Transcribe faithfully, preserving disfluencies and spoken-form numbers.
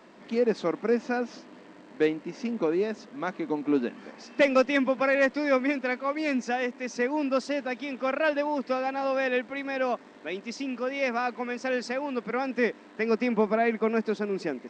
¿Quieres sorpresas? veinticinco diez, más que concluyentes. Tengo tiempo para ir al estudio mientras comienza este segundo set aquí en Corral de Bustos. Ha ganado Bell el primero, veinticinco diez, va a comenzar el segundo, pero antes tengo tiempo para ir con nuestros anunciantes.